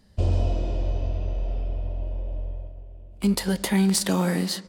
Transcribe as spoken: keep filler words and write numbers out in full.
Into the train stores.